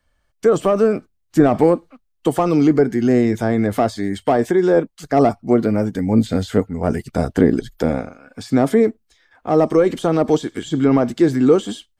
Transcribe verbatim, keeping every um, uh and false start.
Τέλος πάντων, τι να πω, το Phantom Liberty λέει θα είναι φάση spy thriller. Καλά, μπορείτε να δείτε μόνοι σας, έχουμε βάλει και τα trailers και τα συναφή. Αλλά προέκυψαν από συμπληρωματικές δηλώσεις